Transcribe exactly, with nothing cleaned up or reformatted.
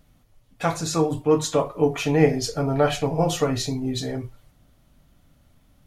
Tattersalls Bloodstock Auctioneers and the National Horse Racing Museum.